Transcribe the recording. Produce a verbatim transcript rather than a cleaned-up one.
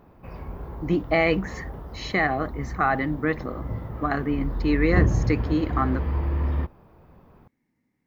The egg's shell is hard and brittle, while the interior is sticky on the